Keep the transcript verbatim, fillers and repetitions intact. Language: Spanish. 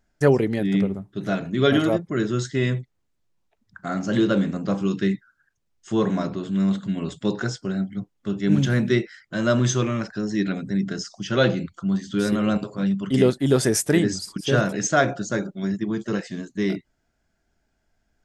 ese aburrimiento, Sí, perdón. total. Igual yo Más creo que rápido. por eso es que han salido también tanto a flote formatos nuevos como los podcasts, por ejemplo, porque mucha Mm, gente anda muy solo en las casas y realmente necesita escuchar a alguien, como si estuvieran sí. hablando con alguien Y porque los, y los quieres streams, ¿cierto? escuchar. Exacto, exacto, como ese tipo de interacciones de